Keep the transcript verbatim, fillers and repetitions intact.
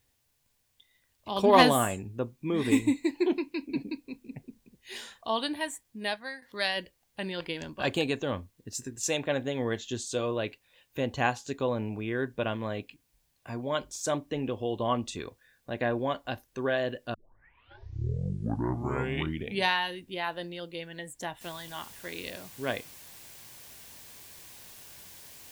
Alden Coraline, has... the movie. Alden has never read a Neil Gaiman book. I can't get through them. It's the same kind of thing where it's just so like fantastical and weird, but I'm like, I want something to hold on to. Like I want a thread of whatever right. I'm reading. Yeah, yeah, the Neil Gaiman is definitely not for you. Right.